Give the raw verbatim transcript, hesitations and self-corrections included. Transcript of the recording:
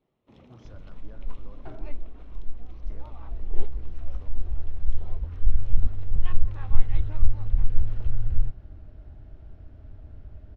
Usa labial color y lleva material de difusión.